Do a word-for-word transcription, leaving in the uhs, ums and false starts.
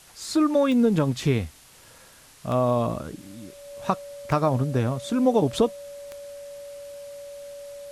쓸모 있는 정치 어, 확 다가오는데요. 쓸모가 없었